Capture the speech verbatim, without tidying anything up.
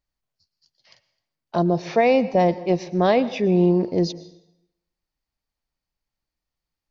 I'm afraid that if my dream is